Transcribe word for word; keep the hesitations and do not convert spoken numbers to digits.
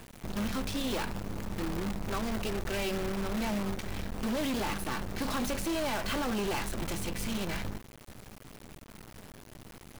น้องเข้าที่อ่ะหรือน้องยังเกรงเกรงน้องยังยังไม่รีแลกซ์อ่ะคือความเซ็กซี่เนี่ยถ้าเรารีแลกซ์มันจะเซ็กซี่นะ